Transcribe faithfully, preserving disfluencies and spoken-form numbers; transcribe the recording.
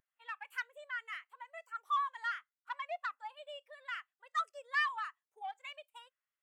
ไอ้หลอกไปทำที่มันอะทำไมไม่ทำพ่อมันล่ะทำไมไม่ปรับตัวให้ดีขึ้นล่ะไม่ต้องกินเหล้าอะผัวจะได้ไม่ทิ้ง